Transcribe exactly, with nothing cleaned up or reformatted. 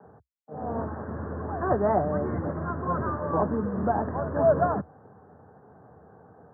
هذا